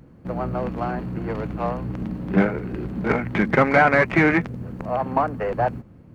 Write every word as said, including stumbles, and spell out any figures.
Along those lines, do you recall? Uh, to come down there Tuesday? On Monday, that